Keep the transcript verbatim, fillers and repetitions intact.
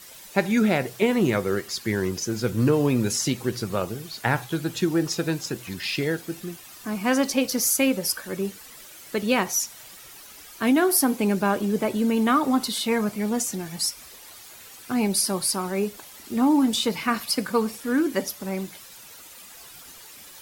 Have you had any other experiences of knowing the secrets of others after the two incidents that you shared with me? I hesitate to say this, Curdy, but yes, I know something about you that you may not want to share with your listeners. I am so sorry. No one should have to go through this, but I'm